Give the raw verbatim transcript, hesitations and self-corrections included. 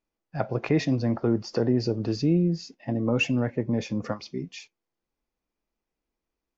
Applications include studies of disease and emotion recognition from speech.